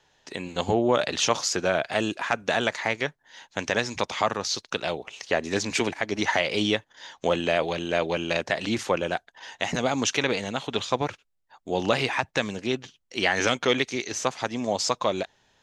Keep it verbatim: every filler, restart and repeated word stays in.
ان هو الشخص ده قال، حد قال لك حاجه، فانت لازم تتحرى الصدق الاول، يعني لازم تشوف الحاجه دي حقيقيه ولا ولا ولا تاليف ولا لا. احنا بقى المشكله بقينا ناخد الخبر والله حتى من غير، يعني زمان كان يقول لك ايه الصفحه دي موثقه ولا لا،